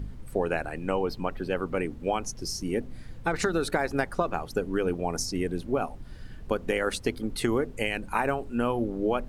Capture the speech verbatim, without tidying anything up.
for that. I know as much as everybody wants to see it, I'm sure there's guys in that clubhouse that really want to see it as well. But they are sticking to it, and I don't know what